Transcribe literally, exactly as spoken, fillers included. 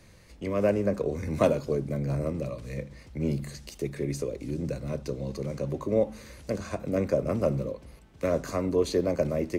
いまだになんか応援まだこうなんかなんだろうね、見に来てくれる人がいるんだなって思うと、なんか僕もなんかなんか何なんだろう、なんか感動してなんか泣いて